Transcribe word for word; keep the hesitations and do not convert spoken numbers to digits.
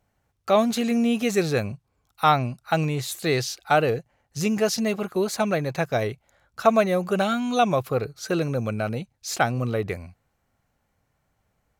काउनसेलिंनि गेजेरजों, आं आंनि स्ट्रेस आरो जिंगासिनायफोरखौ सामलायनो थाखाय खामानियाव गोनां लामाफोर सोलोंनो मोन्नानै स्रां मोनलायदों।